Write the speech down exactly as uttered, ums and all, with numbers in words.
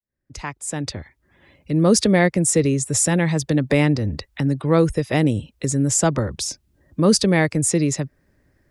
intact center. In most American cities, the center has been abandoned, and the growth, if any, is in the suburbs. Most American cities have